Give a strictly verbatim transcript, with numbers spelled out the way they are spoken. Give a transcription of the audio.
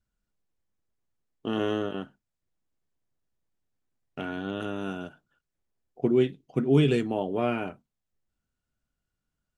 อ่าอ่าคุณอุ้ยคุณอุ้ยเลยมองว่า